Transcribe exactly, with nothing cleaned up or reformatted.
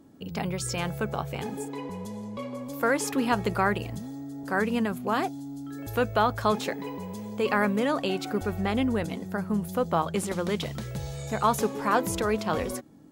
to understand football fans. First, we have the Guardian. Guardian of what? Football culture. They are a middle-aged group of men and women for whom football is a religion. They're also proud storytellers